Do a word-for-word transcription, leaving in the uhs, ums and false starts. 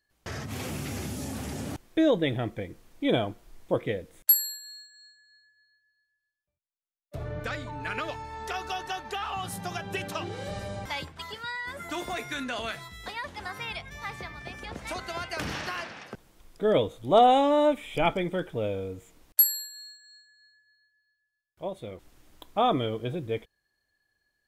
Building humping. You know, for kids. Girls love shopping for clothes. Also, Amu is a dick.